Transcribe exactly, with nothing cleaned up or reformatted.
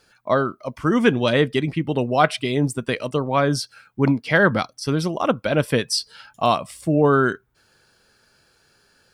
are a proven way of getting people to watch games that they otherwise wouldn't care about. So there's a lot of benefits uh, for